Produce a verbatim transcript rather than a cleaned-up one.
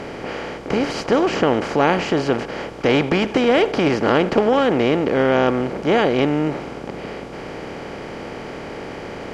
they've still shown flashes of they beat the Yankees nine to one in or um yeah in